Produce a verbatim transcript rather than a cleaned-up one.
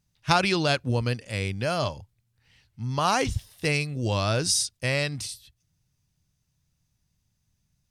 How do you let woman A know? My thing was, and